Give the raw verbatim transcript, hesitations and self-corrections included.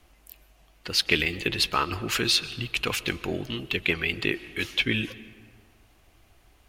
Das Gelände des Bahnhofes liegt auf dem Boden der Gemeinde Oetwil.